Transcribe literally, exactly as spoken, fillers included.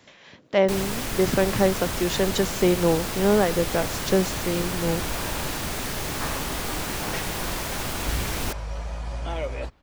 ten different kinds of tuition just say no. You know, like the guards just say no.